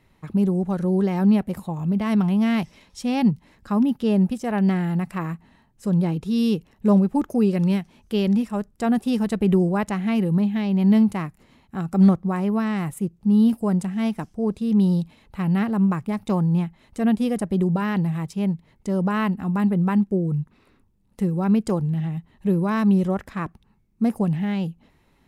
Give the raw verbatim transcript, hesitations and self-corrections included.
ไม่รู้พอรู้แล้วเนี่ยไปขอไม่ได้มาง่ายๆเช่นเขามีเกณฑ์พิจารณานะคะส่วนใหญ่ที่ลงไปพูดคุยกันเนี่ยเกณฑ์ที่เขาเจ้าหน้าที่เขาจะไปดูว่าจะให้หรือไม่ให้เนี่ยเนื่องจากกำหนดไว้ว่าสิทธินี้ควรจะให้กับผู้ที่มีฐานะลำบากยากจนเนี่ยเจ้าหน้าที่ก็จะไปดูบ้านนะคะเช่นเจอบ้านเอาบ้านเป็นบ้านปูนถือว่าไม่จนนะคะหรือว่ามีรถขับไม่ควรให้